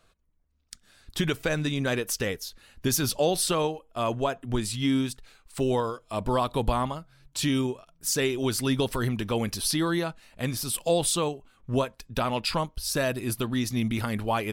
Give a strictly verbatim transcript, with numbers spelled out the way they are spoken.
to defend the United States. This is also uh, what was used for uh, Barack Obama to say it was legal for him to go into Syria. And this is also what Donald Trump said is the reasoning behind why